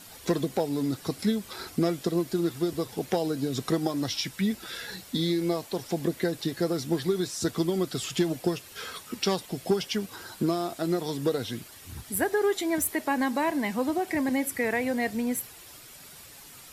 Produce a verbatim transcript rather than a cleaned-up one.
твердопаливних котлів на альтернативних видах опалення, зокрема на щепі і на торффабрикеті, яка дасть можливість зекономити суттєву кошт... частку коштів на енергозбереження. За дорученням Степана Барни, голова Кременецької районної адміністрації